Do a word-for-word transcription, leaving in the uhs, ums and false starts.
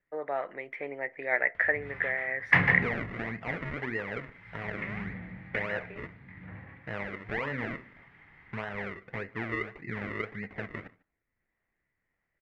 about maintaining like the yard, like cutting the grass. Yeah, um, out for the yard, um, but, um, growing up, my, like, we lived, you know, we lived in the country.